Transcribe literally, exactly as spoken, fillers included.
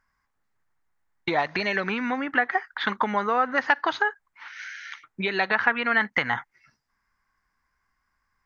Ya, tiene lo mismo mi placa, son como dos de esas cosas, y en la caja viene una antena.